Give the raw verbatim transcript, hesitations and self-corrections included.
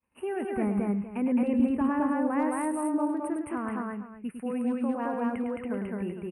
Here it then, and it may be the last long moments of time before you go out into eternity.